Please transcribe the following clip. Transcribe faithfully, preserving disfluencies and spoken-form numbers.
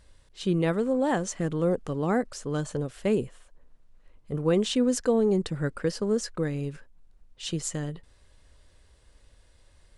She nevertheless had learnt the lark's lesson of faith, and when she was going into her chrysalis grave, she said,